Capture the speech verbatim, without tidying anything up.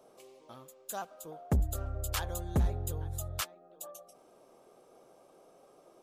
A couple, I don't like those.